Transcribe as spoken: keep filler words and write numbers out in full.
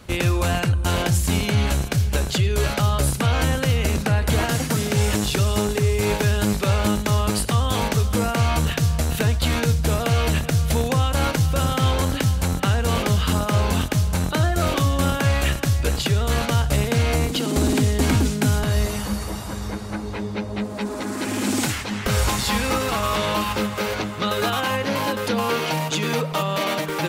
When I see that you are smiling back at me, you're leaving burn marks on the ground. Thank you, God, for what I found. I don't know how, I don't know why, but you're my angel in the night. You are my light in the dark. You are the